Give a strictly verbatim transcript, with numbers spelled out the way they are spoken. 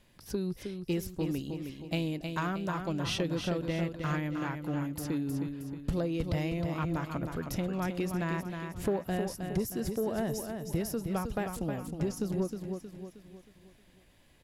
to is for me, and I'm not going to sugarcoat that. I am not going to play it down. I'm not going to pretend like it's not for us. This is for us. This is my platform. This is what